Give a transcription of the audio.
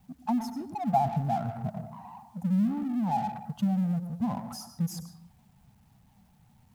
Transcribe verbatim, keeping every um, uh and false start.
And speaking about America, the New York Journal of Books is